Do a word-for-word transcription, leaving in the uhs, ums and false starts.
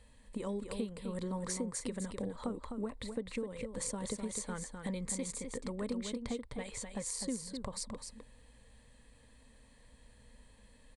The old king, who had long since given up all hope, wept for joy at the sight of his son, and insisted that the wedding should take place as soon as possible.